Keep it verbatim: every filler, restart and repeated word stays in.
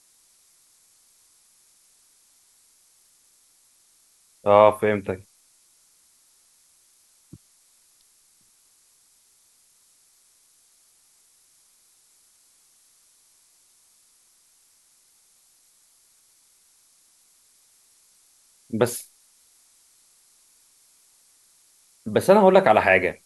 اه فهمتك. بس بس انا هقول لك على حاجه.